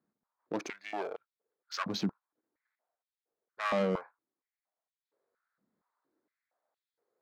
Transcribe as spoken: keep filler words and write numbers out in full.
Moi, je te le dis, euh, c'est impossible. Ah ouais, ouais.